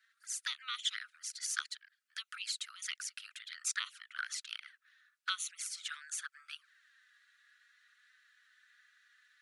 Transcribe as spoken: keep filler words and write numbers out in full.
That matter of Mister Sutton, the priest who was executed in Stafford last year?" asked Mister John suddenly.